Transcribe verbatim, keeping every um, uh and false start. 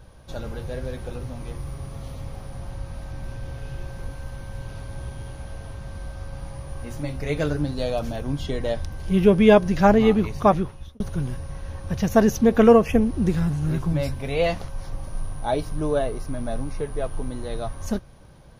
चलो बड़े प्यारे प्यारे कलर्स होंगे। इसमें ग्रे कलर मिल जाएगा, मैरून शेड है। ये जो भी आप दिखा रहे हैं ये भी काफी खूबसूरत कलर है। अच्छा सर इसमें कलर ऑप्शन दिखा देना। इसमें ग्रे है, आइस ब्लू है, इसमें मैरून शेड भी आपको मिल जाएगा सर।